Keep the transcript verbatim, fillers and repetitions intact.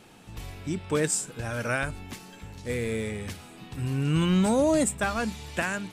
Y pues la verdad eh, no estaban tan